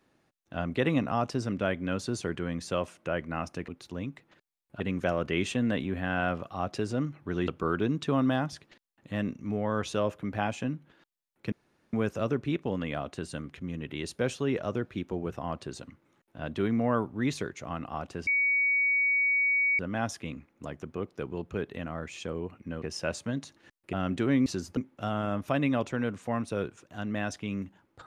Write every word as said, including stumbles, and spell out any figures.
Um, getting an autism diagnosis or doing self-diagnostic link, getting validation that you have autism, release the burden to unmask, and more self-compassion with other people in the autism community, especially other people with autism. Uh, doing more research on autism masking, like the book that we'll put in our show note assessment. Um, doing is uh, finding alternative forms of unmasking